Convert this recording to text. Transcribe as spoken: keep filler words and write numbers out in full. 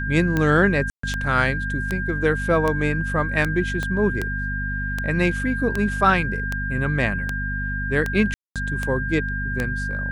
Men learn at such times to think of their fellow men from ambitious motives, and they frequently find it, in a manner, their interest to forget themselves.